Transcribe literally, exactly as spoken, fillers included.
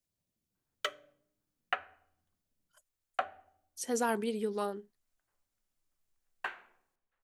Sezar bir yılan.